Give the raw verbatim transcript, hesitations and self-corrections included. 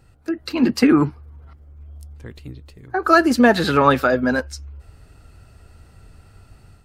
Thirteen to two. Thirteen to two. I'm glad these matches are only five minutes.